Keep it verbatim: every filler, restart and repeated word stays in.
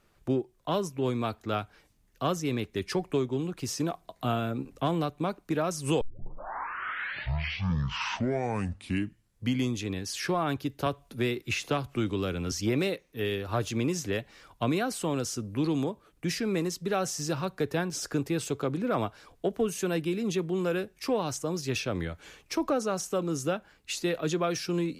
Bu az doymakla, az yemekle çok doygunluk hissini e, anlatmak biraz zor. Şu anki bilinciniz, şu anki tat ve iştah duygularınız, yeme e, hacminizle ameliyat sonrası durumu düşünmeniz biraz sizi hakikaten sıkıntıya sokabilir ama o pozisyona gelince bunları çoğu hastamız yaşamıyor. Çok az hastamızda işte acaba şunu